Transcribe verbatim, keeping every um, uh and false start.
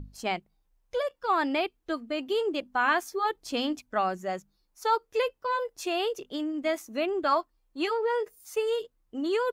option. Click on it to begin the password change process. So click on change in this window. You will see new